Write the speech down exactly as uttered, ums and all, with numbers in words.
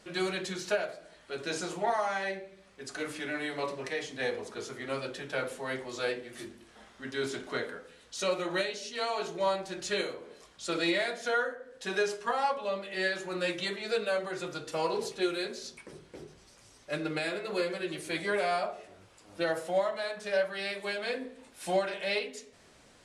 I'm doing it in two steps, but this is why it's good if you don't know your multiplication tables, because if you know that two times four equals eight, you could reduce it quicker. So the ratio is one to two. So the answer to this problem is when they give you the numbers of the total students and the men and the women, and you figure it out, there are four men to every eight women, four to eight.